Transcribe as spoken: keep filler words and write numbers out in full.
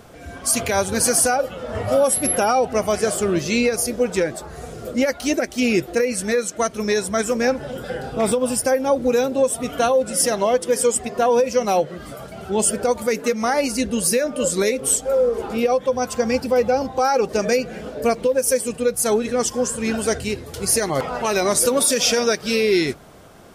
se caso necessário, para o hospital, para fazer a cirurgia e assim por diante. E aqui, daqui três meses, quatro meses mais ou menos, nós vamos estar inaugurando o Hospital de Cianorte, que vai ser o hospital regional. Um hospital que vai ter mais de duzentos leitos e automaticamente vai dar amparo também para toda essa estrutura de saúde que nós construímos aqui em Cianorte. Olha, nós estamos fechando aqui